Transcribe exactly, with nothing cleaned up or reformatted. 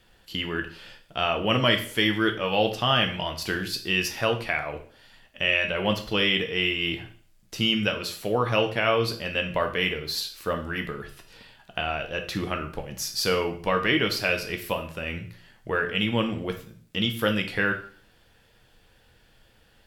keyword. Uh, one of my favorite of all time monsters is Hellcow. And I once played a team that was four Hellcows and then Barbados from Rebirth uh, at two hundred points. So Barbados has a fun thing where anyone with any friendly character